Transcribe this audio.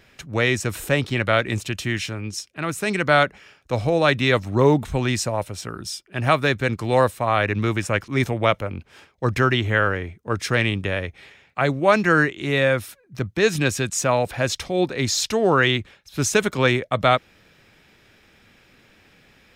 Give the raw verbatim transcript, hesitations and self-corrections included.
ways of thinking about institutions. And I was thinking about the whole idea of rogue police officers and how they've been glorified in movies like Lethal Weapon or Dirty Harry or Training Day. I wonder if the business itself has told a story specifically about